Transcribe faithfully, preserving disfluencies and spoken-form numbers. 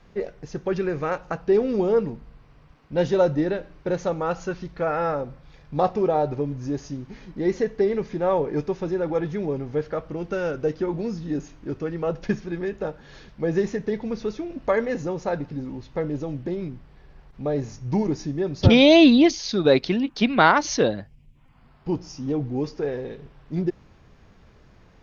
você pode levar até um ano na geladeira para essa massa ficar maturada, vamos dizer assim. E aí você tem no final, eu estou fazendo agora de um ano, vai ficar pronta daqui a alguns dias. Eu estou animado para experimentar. Mas aí você tem como se fosse um parmesão, sabe? Aqueles, os parmesão bem mais duro assim mesmo, sabe? Que isso, velho? Que, que massa! Putz, e o gosto é